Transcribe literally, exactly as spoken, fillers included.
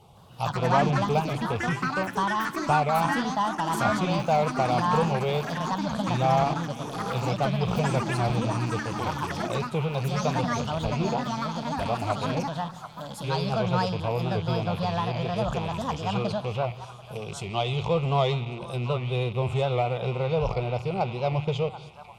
aprobar un plan específico para facilitar, para promover la, el recambio generacional en el mundo cooperativo. Esto se necesitan dos cosas, ayuda, la vamos a tener, y hay una cosa que por favor no le pidan al presidente, eso es cosa, eh, si no hay hijos no hay en donde confiar la, el relevo generacional, digamos que eso